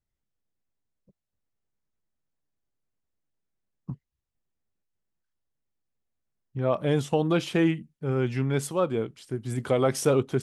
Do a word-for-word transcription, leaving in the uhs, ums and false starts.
Ya en sonda şey e, cümlesi var ya, işte bizi galaksiler ötesi